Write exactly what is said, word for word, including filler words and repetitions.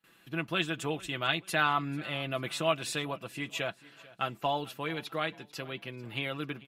It's been a pleasure to talk to you, mate, um, and I'm excited to see what the future unfolds for you. It's great that uh, we can hear a little bit